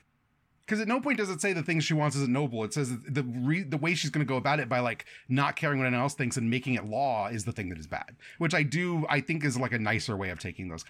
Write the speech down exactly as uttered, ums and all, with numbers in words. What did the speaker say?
Because at no point does it say the things she wants isn't noble. It says the re- the way she's going to go about it by like not caring what anyone else thinks and making it law is the thing that is bad, which I do, I think is like a nicer way of taking those